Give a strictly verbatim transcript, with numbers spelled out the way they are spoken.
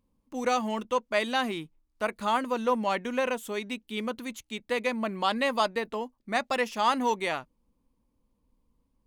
ਪੂਰਾ ਹੋਣ ਤੋਂ ਪਹਿਲਾਂ ਹੀ ਤਰਖਾਣ ਵੱਲੋਂ ਮਾਡਿਊਲਰ ਰਸੋਈ ਦੀ ਕੀਮਤ ਵਿੱਚ ਕੀਤੇ ਗਏ ਮਨਮਾਨੇ ਵਾਧੇ ਤੋਂ ਮੈਂ ਪਰੇਸ਼ਾਨ ਹੋ ਗਿਆ।